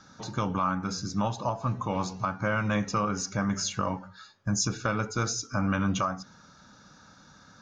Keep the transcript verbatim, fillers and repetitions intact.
Multiple blindness is most often caused by perinatal ischemic stroke, encephalitis, and meningitis.